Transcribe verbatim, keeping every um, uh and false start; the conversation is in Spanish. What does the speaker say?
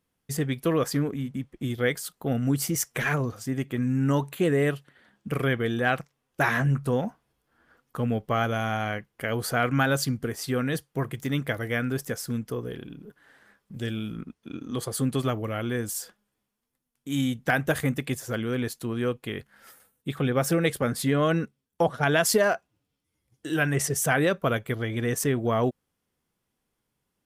Dice Víctor así y, y, y Rex como muy ciscados, así de que no querer revelar tanto como para causar malas impresiones porque tienen cargando este asunto del, del los asuntos laborales y tanta gente que se salió del estudio que, híjole, va a ser una expansión, ojalá sea la necesaria para que regrese WoW